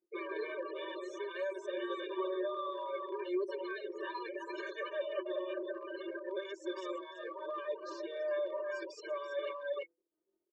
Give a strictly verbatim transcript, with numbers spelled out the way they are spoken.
Subscribe, like, share, subscribe.